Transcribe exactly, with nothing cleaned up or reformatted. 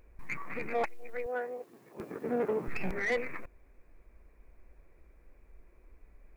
Good morning, everyone. Cameron.